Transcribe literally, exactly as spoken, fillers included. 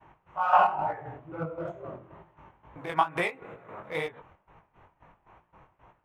para la educación. Demandé eh,